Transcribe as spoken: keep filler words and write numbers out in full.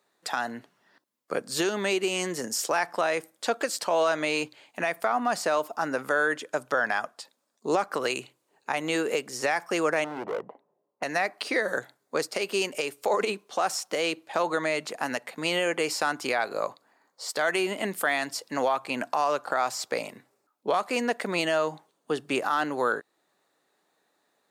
ton. But Zoom meetings and Slack life took its toll on me, and I found myself on the verge of burnout. Luckily, I knew exactly what I needed, and that cure was taking a forty-plus day pilgrimage on the Camino de Santiago, starting in France and walking all across Spain. Walking the Camino was beyond words.